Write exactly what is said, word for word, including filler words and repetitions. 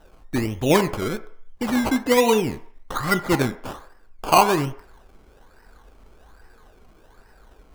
Being born to it is easygoing, confident, tolerant.